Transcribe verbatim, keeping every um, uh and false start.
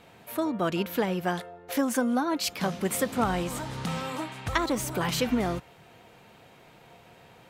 Full-bodied flavour fills a large cup with surprise. Add a splash of milk.